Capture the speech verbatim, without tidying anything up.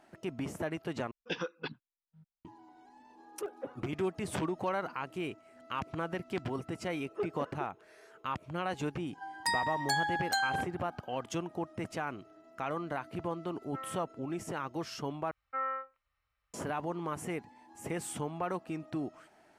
কে বিস্তারিত জান ভিডিওটি শুরু করার আগে আপনাদেরকে বলতে চাই একটি কথা, আপনারা যদি বাবা মহাদেবের আশীর্বাদ অর্জন করতে চান, কারণ রাখি বন্ধন উৎসব উনিশে আগস্ট সোমবার, শ্রাবণ মাসের শেষ সোমবারও কিন্তু